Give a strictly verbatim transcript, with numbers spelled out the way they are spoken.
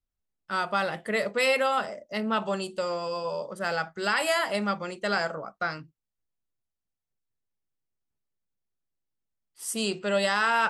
Ah, pala, creo, pero es más bonito, o sea, la playa es más bonita la de Roatán. Sí, pero ya